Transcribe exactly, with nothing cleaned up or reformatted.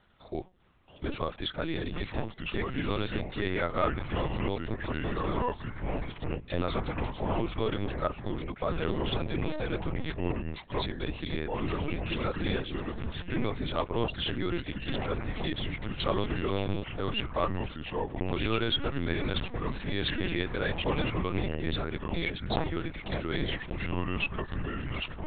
Μέσω αυτής καλλιέργησε και εκδηλώνεται και η αγάπη του ανθρώπου προς τον Θεό. Ένας από τους πολλούς γόριμους καρπούς του πατέρου Κωνσταντίνου Τελετουργικού της υπερχιλιετούς δυτικής λατρείας είναι ο θησαυρός της διορητικής πρακτικής του ψαλόντου έως υπάρχουν πολύ ωραίες καθημερινές προφίες και ιδιαίτερα εικόνες ολονικές αγρυπνίες της διορητικής ζωής.